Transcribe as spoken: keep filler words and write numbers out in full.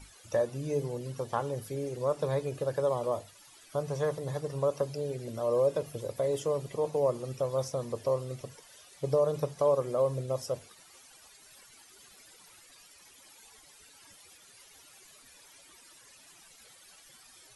تقدير وان انت تتعلم فيه، المرتب هيجي كده كده مع الوقت. فانت شايف ان حته المرتب دي من اولوياتك في, في اي شغل بتروحه، ولا انت مثلا بتطور ان انت بتدور انت تطور الاول من نفسك؟